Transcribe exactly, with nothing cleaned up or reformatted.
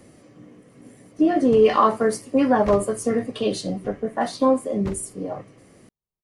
D O D offers three levels of certification for professionals in this field.